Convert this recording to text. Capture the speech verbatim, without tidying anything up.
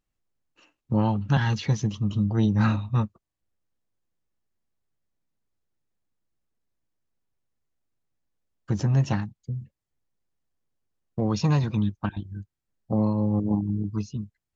哦，那还确实挺挺贵的。不，真的假的？真的我现在就给你发一个，我我我不信。